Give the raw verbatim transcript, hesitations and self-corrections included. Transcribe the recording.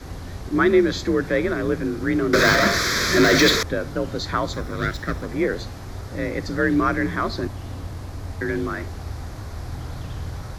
My name is Stuart Fagan. I live in Reno, Nevada, and I just uh, built this house over the last couple of years. Uh, it's a very modern house, and in my